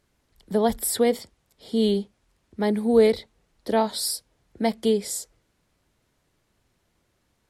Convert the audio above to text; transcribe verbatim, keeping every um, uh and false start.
Ddyletswydd, hi, mae'n hwyr, dros, megis.